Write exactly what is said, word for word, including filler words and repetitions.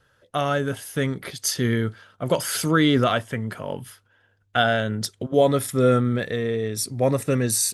either think to, I've got three that I think of, and one of them is one of them is